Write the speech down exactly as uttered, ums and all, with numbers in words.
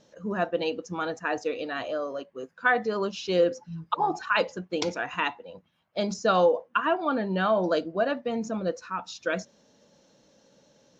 who have been able to monetize their N I L, like with car dealerships, mm-hmm. all types of things are happening. And so I want to know, like, what have been some of the top stress